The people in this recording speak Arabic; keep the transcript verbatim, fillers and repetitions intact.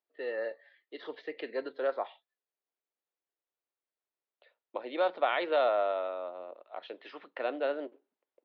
يدخل في سكه جد بطريقه صح. ما هي دي بقى بتبقى عايزه عشان تشوف الكلام ده لازم